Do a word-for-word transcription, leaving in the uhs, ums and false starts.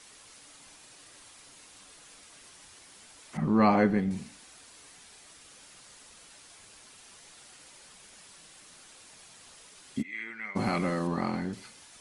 arriving you know how to arrive.